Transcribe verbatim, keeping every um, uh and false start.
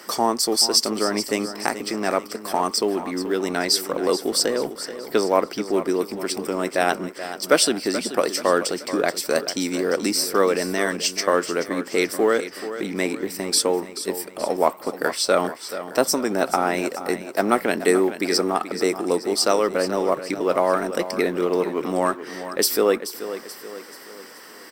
console systems or anything, packaging that up with the console would be really nice for a local sale, because a lot of people would be looking for something like that, and especially because you could probably charge like two X for that T V, or at least throw it in there and just charge whatever you paid for it, but you may get your thing sold if a lot quicker. So that's something that I, I I'm not going to do, because I'm not a big local seller, but I know a lot of people that are, and I'd like to get into it a little bit more. I just feel like